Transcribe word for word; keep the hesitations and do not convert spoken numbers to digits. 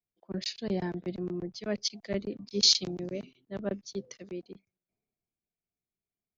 ku nshuro ya mbere mu Mujyi wa Kigali byishimiwe n'ababyitabiriye